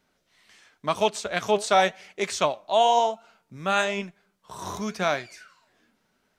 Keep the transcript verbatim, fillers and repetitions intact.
Maar God, en God zei, ik zal al mijn goedheid